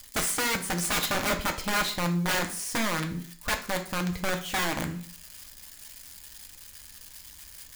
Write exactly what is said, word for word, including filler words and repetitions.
The seeds of such a reputation will soon quickly come to a charity.